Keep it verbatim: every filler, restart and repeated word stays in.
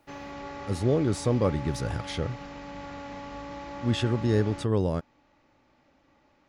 As long as somebody gives a hechsher, we should be able to rely